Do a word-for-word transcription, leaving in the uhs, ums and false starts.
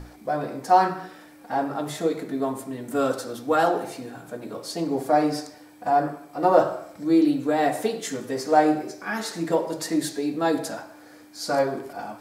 moment in time. Um, I'm sure it could be run from an inverter as well if you have only got single phase. Um, another really rare feature of this lathe is actually got the two-speed motor. So uh,